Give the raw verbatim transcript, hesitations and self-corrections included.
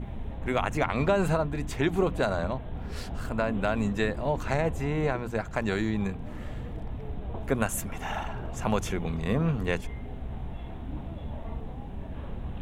그리고 아직 안 간 사람들이 제일 부럽지 않아요? 아, 난, 난 이제 어 가야지 하면서 약간 여유 있는. 끝났습니다. 삼오칠공님. 예.